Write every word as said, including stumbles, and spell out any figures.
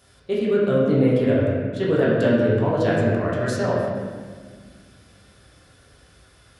If he would only make it up, she would have done the apologizing part herself.